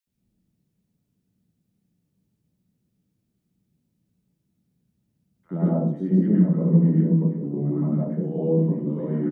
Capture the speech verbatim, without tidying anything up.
Claro, sí, sí, me acuerdo muy bien porque hubo una mandar fotos y todo, y